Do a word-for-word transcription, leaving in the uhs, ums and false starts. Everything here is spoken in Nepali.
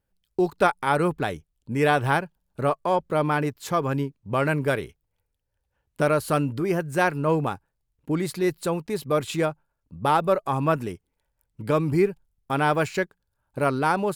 उक्त आरोपलाई निराधार र अप्रमाणित छ भनी वर्णन गरे तर सन् दुई हजार नौमा पुलिसले चौँतिस वर्षीय बाबर अहमदले गम्भीर, अनावश्यक र लामो